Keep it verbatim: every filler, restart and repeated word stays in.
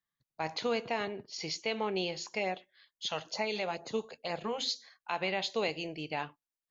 Batzuetan, sistema honi esker, sortzaile batzuk erruz aberastu egin dira.